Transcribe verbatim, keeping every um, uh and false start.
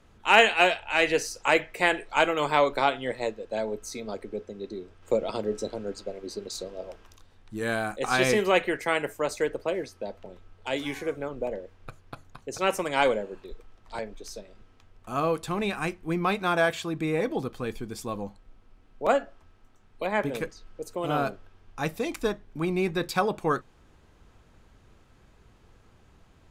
I, I, I just, I can't, I don't know how it got in your head that that would seem like a good thing to do. Put hundreds and hundreds of enemies in a stone level. Yeah. It just I, seems like you're trying to frustrate the players at that point. I, you should have known better. It's not something I would ever do. I'm just saying. Oh, Tony, I we might not actually be able to play through this level. What? What happened? Because, What's going uh, on? I think that we need the teleport.